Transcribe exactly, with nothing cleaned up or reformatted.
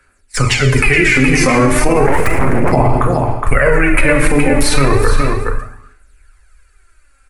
Such indications are a forward unlock to every careful observer.